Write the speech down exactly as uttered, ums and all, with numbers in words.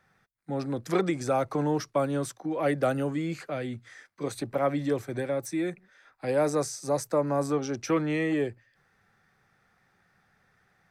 možno tvrdých zákonov v Španielsku, aj daňových, aj proste pravidel federácie. A ja zas zastávam názor, že čo nie je